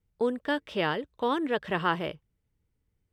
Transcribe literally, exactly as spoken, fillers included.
उनका ख्याल कौन रख रहा है?